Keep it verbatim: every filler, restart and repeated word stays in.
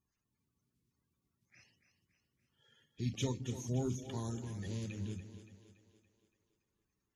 He took the fourth part and handed it